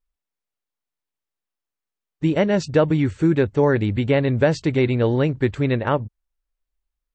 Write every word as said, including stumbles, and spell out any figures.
The N S W Food Authority began investigating a link between an outbreak